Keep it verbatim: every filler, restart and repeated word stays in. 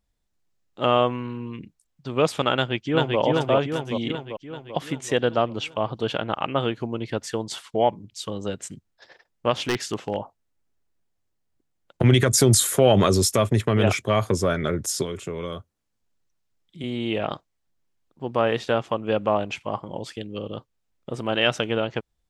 Ähm, Du wirst von einer Regierung beauftragt, die offizielle Landessprache durch eine andere Kommunikationsform zu ersetzen. Was schlägst du vor? Kommunikationsform, also es darf nicht mal mehr eine Ja, Sprache sein als solche, oder? ja. Wobei ich da von verbalen Sprachen ausgehen würde. Also mein erster Gedanke.